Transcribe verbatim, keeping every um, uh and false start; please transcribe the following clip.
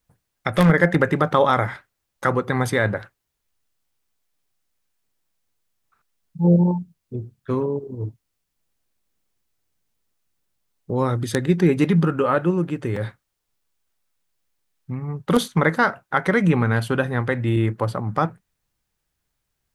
Atau mereka tiba-tiba tahu arah, kabutnya masih ada. Oh, itu. Wah, bisa gitu ya. Jadi berdoa dulu gitu ya. Hmm, terus mereka akhirnya gimana? Sudah nyampe di pos empat?